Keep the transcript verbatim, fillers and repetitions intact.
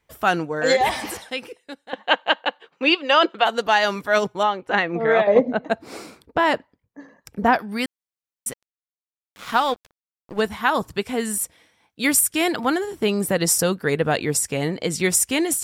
fun word. Yeah. It's like we've known about the biome for a long time, girl. Right. But that really helps with health because your skin, one of the things that is so great about your skin is your skin is